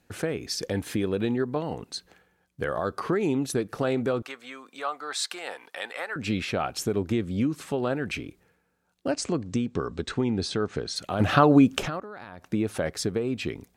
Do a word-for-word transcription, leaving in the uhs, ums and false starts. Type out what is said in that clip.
your face and feel it in your bones. There are creams that claim they'll give you younger skin and energy shots that'll give youthful energy. Let's look deeper between the surface on how we counteract the effects of aging.